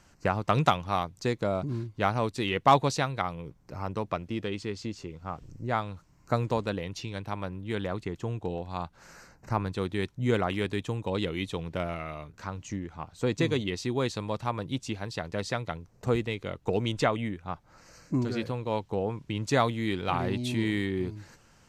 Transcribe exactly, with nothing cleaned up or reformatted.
然后等等哈，这个，嗯、然后这也包括香港很多本地的一些事情哈，让更多的年轻人他们越了解中国哈，他们就越越来越对中国有一种的抗拒哈，所以这个也是为什么他们一直很想在香港推那个国民教育哈，嗯、就是通过国民教育来去